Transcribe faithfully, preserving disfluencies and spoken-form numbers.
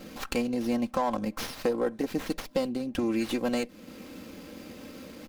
Keynesian economics favored deficit spending to rejuvenate